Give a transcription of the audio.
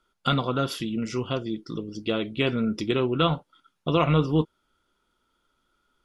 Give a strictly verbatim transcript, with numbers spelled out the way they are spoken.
Aneɣlaf yemjuhad yeṭṭleb deg iɛeggalen n tegrawla ad ruḥen ad voten.